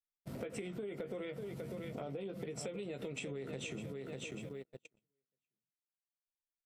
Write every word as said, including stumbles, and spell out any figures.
по территории, которая, которая дает представление о том, чего я хочу. Чего я хочу.